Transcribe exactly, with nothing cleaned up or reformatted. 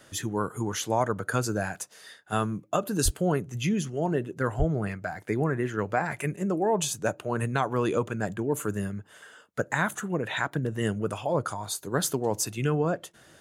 who were who were slaughtered because of that. Um, up to this point, the Jews wanted their homeland back. They wanted Israel back. And, and the world just at that point had not really opened that door for them. But after what had happened to them with the Holocaust, the rest of the world said, you know what?